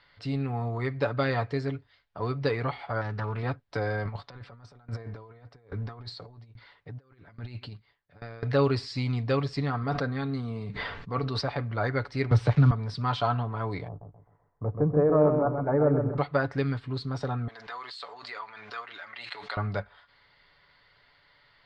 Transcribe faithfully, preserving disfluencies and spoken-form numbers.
ويبدأ بقى يعتزل، أو يبدأ يروح دوريات مختلفة، مثلا زي الدوريات الدوري السعودي، الدوري الأمريكي، الدوري الصيني. الدوري الصيني عامة يعني برضه ساحب لعيبة كتير، بس احنا ما بنسمعش عنهم أوي يعني. بس انت ايه رأيك بقى في اللعيبة اللي بتروح بقى تلم فلوس مثلا من الدوري السعودي أو من الدوري الأمريكي والكلام ده؟